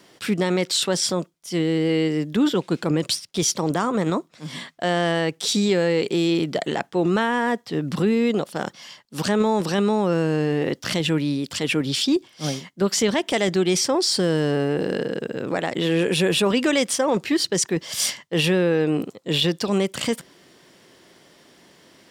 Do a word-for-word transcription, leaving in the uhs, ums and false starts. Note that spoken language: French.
plus d'un mètre soixante-douze, donc quand même ce qui est standard maintenant, mmh. euh, qui euh, est la peau mate, brune, enfin vraiment, vraiment euh, très jolie, très jolie fille. Oui. Donc c'est vrai qu'à l'adolescence, euh, voilà, je, je, je rigolais de ça en plus parce que je, je tournais très